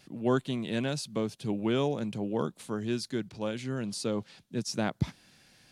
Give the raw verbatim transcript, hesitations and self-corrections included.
working in us both to will and to work for his good pleasure. And so it's that